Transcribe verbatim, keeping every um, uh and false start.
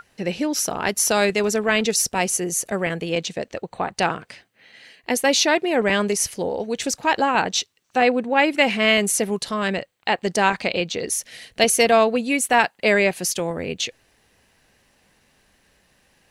to the hillside, so there was a range of spaces around the edge of it that were quite dark. As they showed me around this floor, which was quite large, they would wave their hands several times at, at the darker edges. They said, oh, we use that area for storage.